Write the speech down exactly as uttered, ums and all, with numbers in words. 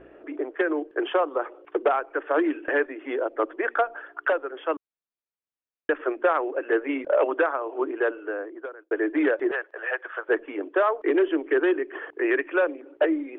بإمكانه إن شاء الله بعد تفعيل هذه التطبيقة قادر إن شاء الله الملف نتاعو الذي اودعه الى الاداره البلديه خلال الهاتف الذكي نتاعو ينجم كذلك يركلامي اي